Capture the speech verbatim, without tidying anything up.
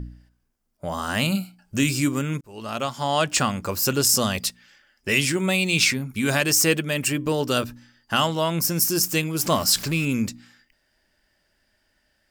Why? The human pulled out a hard chunk of silicite. There's your main issue. You had a sedimentary buildup. How long since this thing was last cleaned?